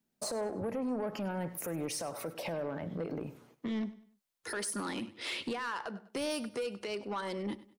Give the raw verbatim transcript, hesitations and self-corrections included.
So what are you working on like, for yourself, for Caroline lately? Mm, personally. Yeah. A big, big, big one